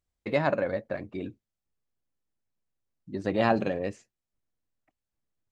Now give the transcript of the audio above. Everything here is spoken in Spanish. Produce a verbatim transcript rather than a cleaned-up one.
sé que es al revés, tranquilo. Yo sé que es al revés.